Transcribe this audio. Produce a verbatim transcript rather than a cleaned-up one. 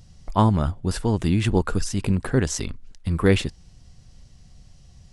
Alma was full of the usual Corsican courtesy and gracious